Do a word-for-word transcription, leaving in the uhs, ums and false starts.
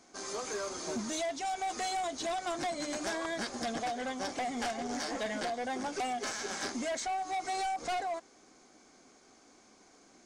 Dia jono dia jono nina, dia show dia paru.